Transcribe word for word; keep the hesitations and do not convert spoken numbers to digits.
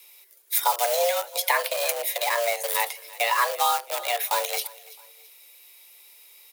Frau Bonino, ich danke Ihnen für die Anwesenheit, Ihre Antworten und Ihre Freundlichkeit.